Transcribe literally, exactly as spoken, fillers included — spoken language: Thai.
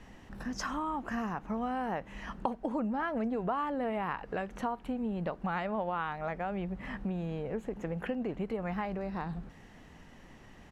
ก็ชอบค่ะเพราะว่าอบอุ่นมากเหมือนอยู่บ้านเลยอ่ะแล้วชอบที่มีดอกไม้มาวางแล้วก็มีมีรู้สึกจะเป็นเครื่องดื่มที่เตรียมไว้ให้ด้วยค่ะ